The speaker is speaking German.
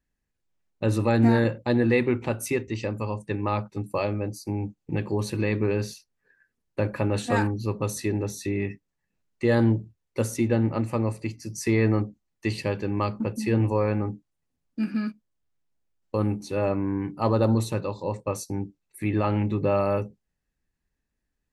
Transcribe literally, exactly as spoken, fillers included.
Also weil Ja, eine, eine Label platziert dich einfach auf dem Markt und vor allem, wenn es ein, eine große Label ist, dann kann das ja, schon so passieren, dass sie deren, dass sie dann anfangen auf dich zu zählen und dich halt im Markt mhm. platzieren wollen und Mhm. und ähm, aber da musst du halt auch aufpassen, wie lange du da